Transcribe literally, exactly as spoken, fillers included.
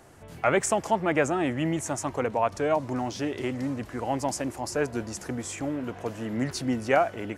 Avec cent trente magasins et huit mille cinq cents collaborateurs, Boulanger est l'une des plus grandes enseignes françaises de distribution de produits multimédia et électroniques.